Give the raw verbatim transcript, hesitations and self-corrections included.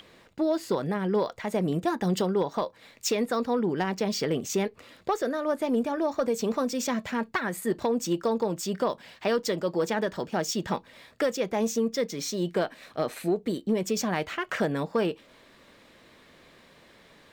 波索纳洛他在民调当中落后，前总统鲁拉暂时领先。波索纳洛在民调落后的情况之下，他大肆抨击公共机构还有整个国家的投票系统，各界担心这只是一个呃伏笔，因为接下来他可能会